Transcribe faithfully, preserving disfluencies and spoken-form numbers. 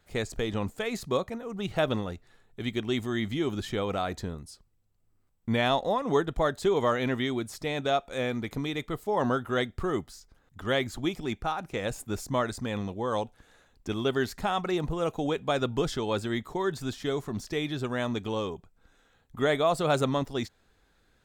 podcast page on Facebook, and it would be heavenly if you could leave a review of the show at iTunes. Now, onward to part two of our interview with stand-up and comedic performer Greg Proops. Greg's weekly podcast, The Smartest Man in the World, delivers comedy and political wit by the bushel as he records the show from stages around the globe. Greg also has a monthly